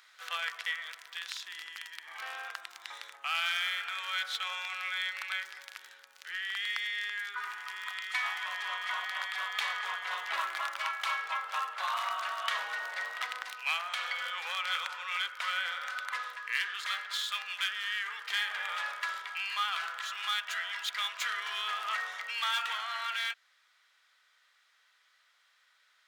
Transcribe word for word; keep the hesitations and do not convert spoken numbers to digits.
I can't deceive. I know it's only make-believe. My one and only prayer is that someday you'll care. My hopes, my dreams come true. My one and